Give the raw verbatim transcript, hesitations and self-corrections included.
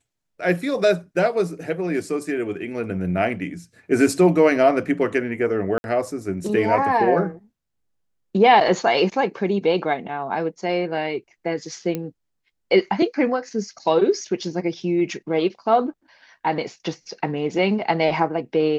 I feel that that was heavily associated with England in the nineties. Is it still going on that people are getting together in warehouses and staying out to Yeah. four? Yeah, it's like it's like pretty big right now. I would say like there's this thing it, I think Primworks is closed, which is like a huge rave club, and it's just amazing. And they have like big